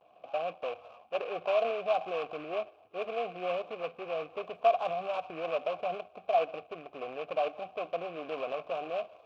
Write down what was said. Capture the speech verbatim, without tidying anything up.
तो और एक और न्यूज है आप लोगों के लिए। एक न्यूज ये है कि बच्चे कहते हैं कि सर अब हमें आप ये बताओ कि हमें किस राइटर की बुक लेंगे। एक राइटर के ऊपर वीडियो बनाओ कि हमें